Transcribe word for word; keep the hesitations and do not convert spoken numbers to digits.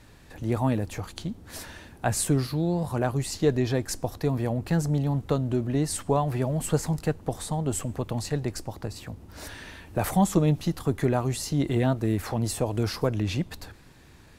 l'Iran et la Turquie. À ce jour, la Russie a déjà exporté environ quinze millions de tonnes de blé, soit environ soixante-quatre pour cent de son potentiel d'exportation. La France, au même titre que la Russie, est un des fournisseurs de choix de l'Égypte.